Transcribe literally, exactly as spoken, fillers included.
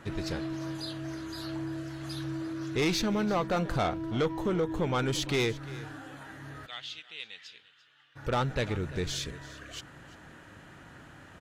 পেতে চান। এই সামান্য আকাঙ্ক্ষা লক্ষ লক্ষ মানুষকে কাশীতে এনেছে প্রাণত্যাগের উদ্দেশ্যে।